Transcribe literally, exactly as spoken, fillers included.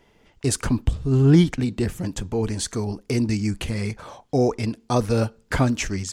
is completely different to boarding school in the U K or in other countries.